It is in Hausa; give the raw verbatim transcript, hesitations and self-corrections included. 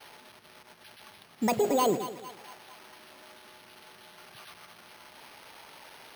Batun iyali.